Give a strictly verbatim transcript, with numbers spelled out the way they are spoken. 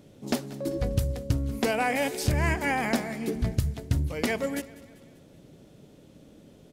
that I had time for every